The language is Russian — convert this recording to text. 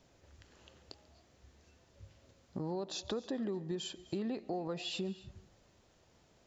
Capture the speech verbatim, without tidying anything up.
вот что ты любишь или овощи